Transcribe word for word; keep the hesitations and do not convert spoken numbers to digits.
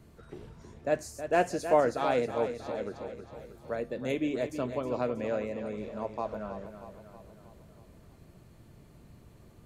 That's that's as far as I had hoped to ever take it, right? That maybe at some point we'll have a melee enemy and I'll pop an eye.